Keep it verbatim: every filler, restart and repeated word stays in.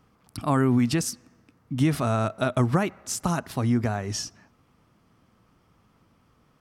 or we just give a, a, a right start for you guys.